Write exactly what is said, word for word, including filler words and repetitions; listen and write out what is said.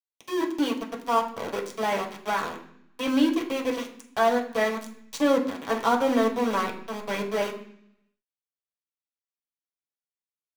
Two keys of the castle which lay on the ground. He immediately released Earl of Jones' children and other noble knights from Grave Lake